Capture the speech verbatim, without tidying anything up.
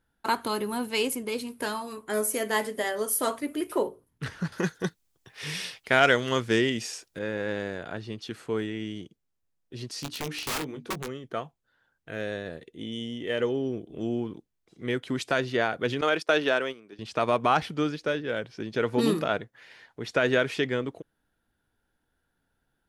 laboratório uma vez e desde então a ansiedade dela só triplicou. Cara, uma vez é, a gente foi. A gente sentiu um cheiro muito ruim e tal. É, e era o, o- meio que o estagiário. A gente não era estagiário ainda, a gente estava abaixo dos estagiários, a gente era Hum, voluntário. O estagiário chegando com